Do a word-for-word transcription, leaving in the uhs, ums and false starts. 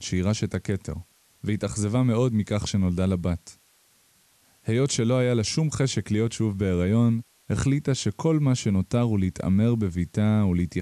שירש את הכתר, והתאכזבה מאוד מכך שנולדה לבת. היות שלא היה לה שום חשק להיות שוב בהיריון, החליטה שכל מה שנותר הוא להתאמר בביתה ולהתייחס